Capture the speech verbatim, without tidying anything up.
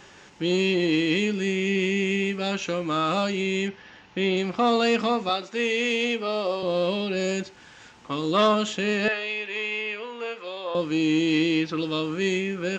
Vili v'shomayim v'im cholecho v'atzli v'oretz kol asher iri ulevavi ulevavi